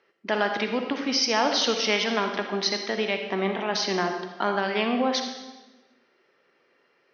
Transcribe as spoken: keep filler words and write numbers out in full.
De l'atribut oficial sorgeix un altre concepte directament relacionat, el de llengües